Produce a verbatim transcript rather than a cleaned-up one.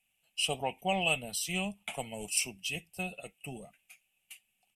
sobre el qual la nació com a subjecte actua.